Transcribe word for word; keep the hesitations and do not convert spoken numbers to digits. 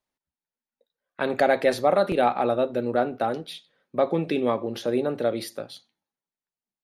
Encara que es va retirar a l'edat de noranta anys, va continuar concedint entrevistes.